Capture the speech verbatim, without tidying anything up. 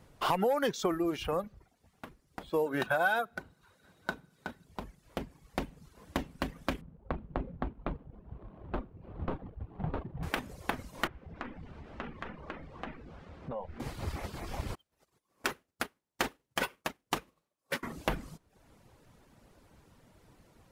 harmonic solution. So we have no.